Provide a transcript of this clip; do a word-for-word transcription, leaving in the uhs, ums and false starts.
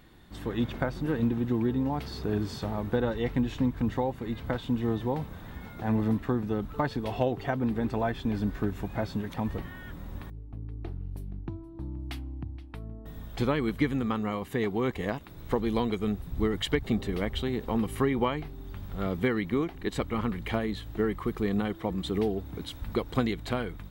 For each passenger, individual reading lights. There's uh, better air conditioning control for each passenger as well. And we've improved the, basically the whole cabin ventilation is improved for passenger comfort. Today we've given the Munro a fair workout, probably longer than we're expecting to actually. On the freeway, uh, very good, gets up to one hundred Ks very quickly and no problems at all. It's got plenty of tow.